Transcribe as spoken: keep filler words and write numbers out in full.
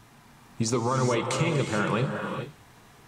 He's the runaway king, apparently.